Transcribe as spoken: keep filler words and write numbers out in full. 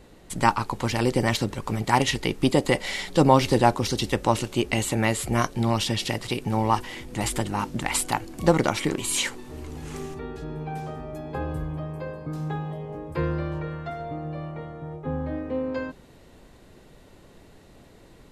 Da ako poželite nešto prokomentarišete i pitate, to možete tako što ćete poslati es em es na nula šest četiri nula dva zero dva dvesta. Dobrodošli u emisiju.